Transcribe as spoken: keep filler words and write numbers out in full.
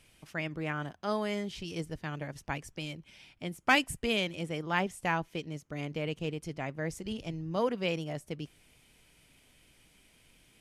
friend Brianna Owens. She is the founder of Spike Spin. And Spike Spin is a lifestyle fitness brand dedicated to diversity and motivating us to be